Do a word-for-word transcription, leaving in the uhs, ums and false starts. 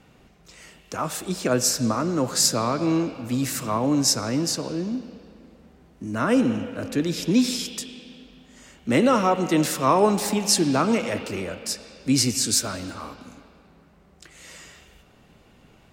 Darf ich als Mann noch sagen, wie Frauen sein sollen? Nein, natürlich nicht. Männer haben den Frauen viel zu lange erklärt, wie sie zu sein haben.